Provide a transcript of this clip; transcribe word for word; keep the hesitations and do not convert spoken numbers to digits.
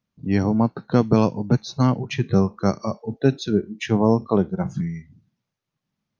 Jeho matka byla obecná učitelka a otec vyučoval kaligrafii.